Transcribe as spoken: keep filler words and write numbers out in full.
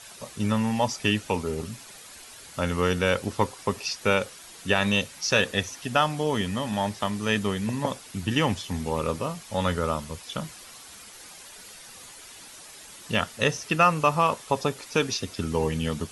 İnanılmaz keyif alıyorum. Hani böyle ufak ufak işte yani şey eskiden bu oyunu Mount and Blade oyununu biliyor musun bu arada? Ona göre anlatacağım. Ya eskiden daha pataküte bir şekilde oynuyorduk